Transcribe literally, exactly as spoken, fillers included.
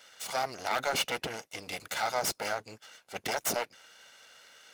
Wolfram-Lagerstätte in den Karasbergen wird derzeit